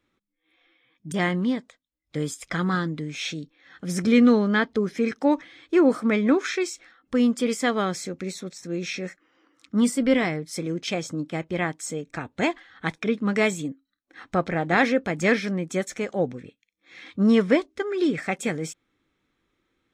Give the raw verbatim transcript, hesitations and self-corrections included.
Диомед, то есть командующий, взглянул на туфельку и, ухмыльнувшись, поинтересовался у присутствующих, не собираются ли участники операции ка пэ открыть магазин по продаже подержанной детской обуви. Не в этом ли хотелось